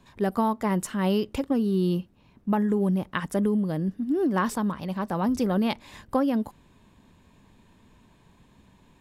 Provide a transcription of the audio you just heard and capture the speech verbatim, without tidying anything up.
แล้วก็การใช้เทคโนโลยีบอลลูนเนี่ยอาจจะดูเหมือนล้าสมัยนะคะแต่ว่าจริงๆแล้วเนี่ยก็ยัง